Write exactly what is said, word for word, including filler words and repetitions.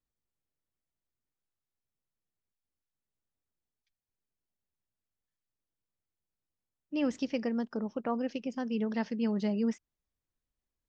नहीं, उसकी फिक्र मत करो, फोटोग्राफी के साथ वीडियोग्राफी भी हो जाएगी उस।